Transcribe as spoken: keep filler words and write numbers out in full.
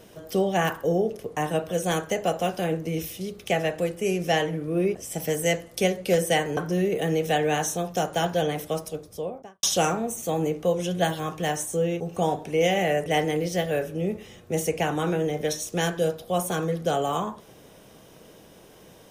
Tour à eau, elle représentait peut-être un défi puis qui n'avait pas été évalué. Ça faisait quelques années, une évaluation totale de l'infrastructure. Par chance, on n'est pas obligé de la remplacer au complet, euh, de l'analyse des revenus, mais c'est quand même un investissement de trois cent mille dollars.